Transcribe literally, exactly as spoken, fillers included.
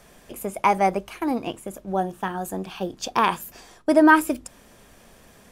as ever, the Canon Ixus one thousand H S with a massive